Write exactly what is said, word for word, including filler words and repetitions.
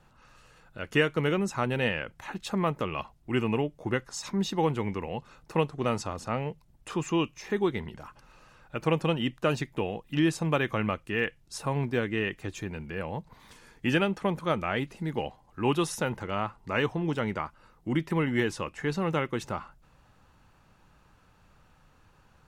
계약 금액은 사 년에 팔천만 달러, 우리 돈으로 구백삼십억 원 정도로 토론토 구단 사상 투수 최고액입니다. 토론토는 입단식도 일 선발에 걸맞게 성대하게 개최했는데요. 이제는 토론토가 나의 팀이고 로저스 센터가 나의 홈구장이다. 우리 팀을 위해서 최선을 다할 것이다.